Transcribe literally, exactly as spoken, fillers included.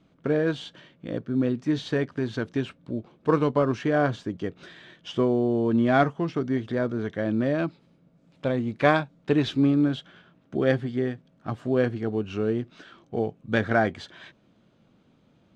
Press, επιμελητής της έκθεσης αυτής που πρωτοπαρουσιάστηκε στον Ιάρχο το δύο χιλιάδες δεκαεννέα, τραγικά τρεις μήνες που έφυγε, αφού έφυγε από τη ζωή ο Μπεχράκης.